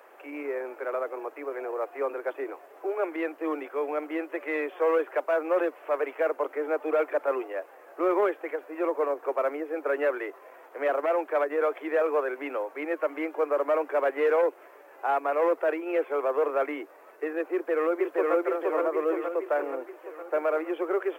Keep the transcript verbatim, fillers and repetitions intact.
aquí en Peralada con motivo de la inauguración del casino. Un ambiente único, un ambiente que solo es capaz no de fabricar porque es natural Cataluña. Luego este castillo lo conozco, para mí es entrañable. Me armaron caballero aquí de algo del vino. Vine también cuando armaron caballero a Manolo Tarín y a Salvador Dalí. Es decir, pero lo he visto, pero lo he visto, lo he visto tan, tan maravilloso. Creo que es